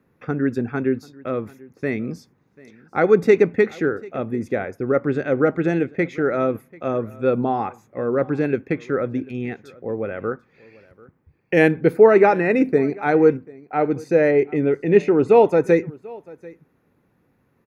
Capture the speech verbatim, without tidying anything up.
hundreds and hundreds of things, I would take a picture of these guys, the represent a representative picture of of the moth, or a representative picture of the ant, or whatever. And before I got into anything, I would I would say in the initial results, I'd say,